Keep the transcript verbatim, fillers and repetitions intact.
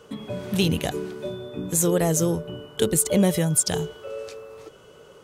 Weniger. So oder so, du bist immer für uns da.